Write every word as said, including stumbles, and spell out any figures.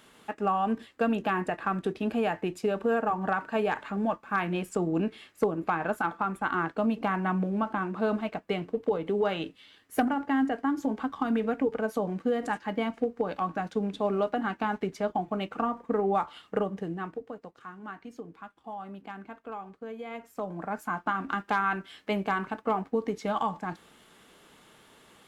แวดล้อมก็มีการจัดทำจุดทิ้งขยะติดเชื้อเพื่อรองรับขยะทั้งหมดภายในศูนย์ส่วนฝ่ายรักษาความสะอาดก็มีการนำมุ้งมากางเพิ่มให้กับเตียงผู้ป่วยด้วยสำหรับการจัดตั้งศูนย์พักคอยมีวัตถุประสงค์เพื่อจะคัดแยกผู้ป่วยออกจากชุมชนลดปัญหาการติดเชื้อของคนในครอบครัวรวมถึงนำผู้ป่วยตกค้างมาที่ศูนย์พักคอยมีการคัดกรองเพื่อแยกส่งรักษาตามอาการเป็นการคัดกรองผู้ติดเชื้อออกจาก